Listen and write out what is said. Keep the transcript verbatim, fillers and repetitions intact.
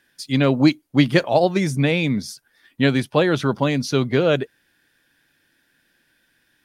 You know, we, we get all these names, you know, these players who are playing so good.